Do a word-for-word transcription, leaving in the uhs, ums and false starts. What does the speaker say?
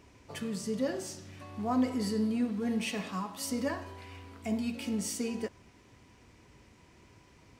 Two zitters. One is a new Wünsche harp zitter, and you can see that